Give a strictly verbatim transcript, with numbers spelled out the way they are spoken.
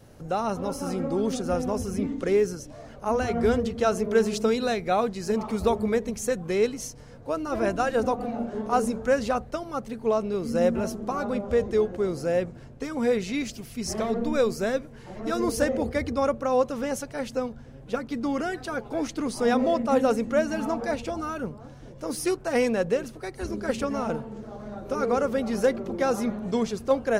Das nossas indústrias, as nossas empresas, alegando de que as empresas estão ilegais, dizendo que os documentos têm que ser deles, quando na verdade as, as empresas já estão matriculadas no Eusébio, elas pagam I P T U para o Eusébio, tem um registro fiscal do Eusébio, e eu não sei por que, que de uma hora para outra vem essa questão, já que durante a construção e a montagem das empresas eles não questionaram. Então, se o terreno é deles, por que, que eles não questionaram? Então agora vem dizer que porque as indústrias estão crescendo,